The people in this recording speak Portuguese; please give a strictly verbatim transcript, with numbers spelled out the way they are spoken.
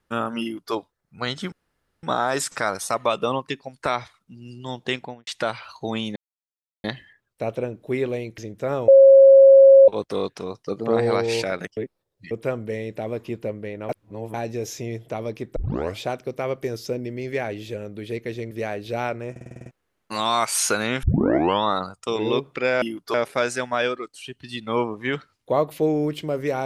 Meu amigo, tô muito demais, cara. Sabadão não tem como tá, não tem como estar ruim, né? Tá tranquilo, hein? Então, Tô, tô, tô, tô dando uma pô, relaxada aqui. eu também, tava aqui também, não, não vai assim, tava aqui, tava chato que eu tava pensando em mim viajando, do jeito que a gente viajar, né? Nossa, nem me fala, mano. Tô louco Eu, pra, pra fazer uma Eurotrip de novo, viu? qual que foi a última viagem